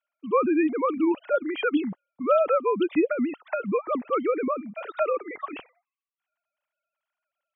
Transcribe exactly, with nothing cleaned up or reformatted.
والدین ما دوست‌تر می‌شویم و روابطی عمیق‌تر با همسایانمان برقرار می‌کنیم.